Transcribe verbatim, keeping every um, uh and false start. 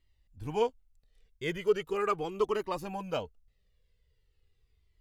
ধ্রুব, এদিক ওদিক করাটা বন্ধ করে ক্লাসে মন দাও!